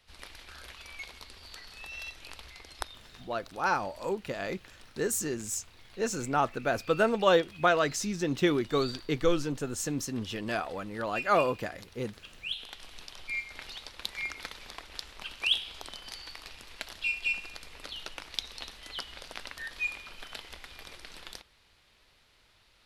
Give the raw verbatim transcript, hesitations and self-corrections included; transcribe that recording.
Like, wow, okay, this is this is not the best. But then by by like season two, it goes it goes into the Simpsons, you know, and you're like, oh, okay, it.